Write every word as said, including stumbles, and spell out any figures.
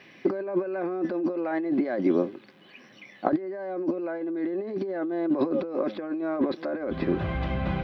कहला बेला हाँ तुमको लाइन दिया जीवो आज जाए हमको लाइन मिलनी कि आम बहुत अचरणीय अवस्था अच्छे।